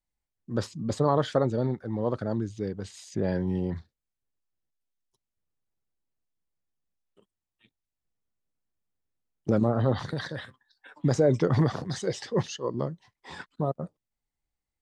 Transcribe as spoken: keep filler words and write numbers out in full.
بس بس انا ما اعرفش فعلا زمان الموضوع ده كان عامل ازاي، بس يعني. لا ما ما سالت ما سالتهمش والله. ما